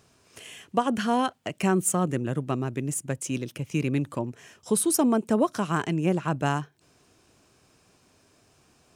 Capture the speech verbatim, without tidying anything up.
بعضها كان صادم لربما بالنسبة للكثير منكم، خصوصا من توقع أن يلعب